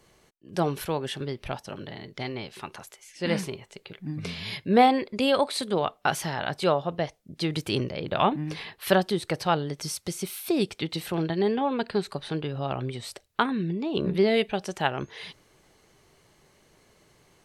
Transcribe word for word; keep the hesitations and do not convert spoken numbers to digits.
de frågor som vi pratar om, den, den är fantastisk. Så mm. det är jättekul. Mm. Men det är också då så här att jag har bett bjudit in dig idag. Mm. För att du ska tala lite specifikt utifrån den enorma kunskap som du har om just amning. Vi har ju pratat här om